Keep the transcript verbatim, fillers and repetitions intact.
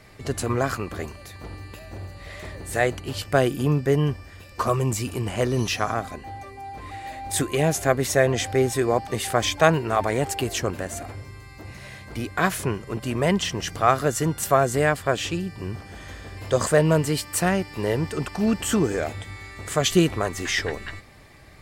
zum Lachen bringt. Seit ich bei ihm bin, kommen sie in hellen Scharen. Zuerst habe ich seine Späße überhaupt nicht verstanden, aber jetzt geht's schon besser. Die Affen- und die Menschensprache sind zwar sehr verschieden, doch wenn man sich Zeit nimmt und gut zuhört, versteht man sich schon.